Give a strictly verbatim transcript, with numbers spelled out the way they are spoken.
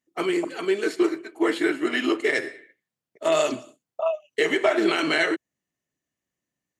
I mean, I mean, let's look at the question. Let's really look at it. Um, everybody's not married.